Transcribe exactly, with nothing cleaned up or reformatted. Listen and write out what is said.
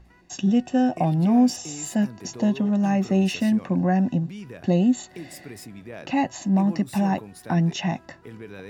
little or no sterilization program in place, cats multiplied unchecked.